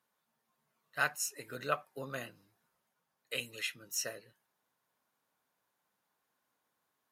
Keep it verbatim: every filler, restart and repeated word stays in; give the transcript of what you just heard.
"That's a good luck omen," the Englishman said.